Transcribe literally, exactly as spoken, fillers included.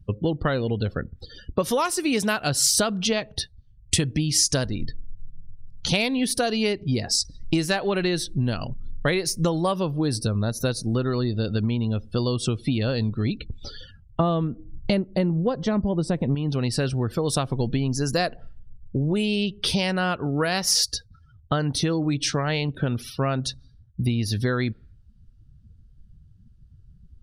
a little, probably a little different. But philosophy is not a subject to be studied. Can you study it? Yes. Is that what it is? No. Right? It's the love of wisdom. That's that's literally the, the meaning of philosophia in Greek. Um, and, and what John Paul the Second means when he says we're philosophical beings is that we cannot rest until we try and confront these very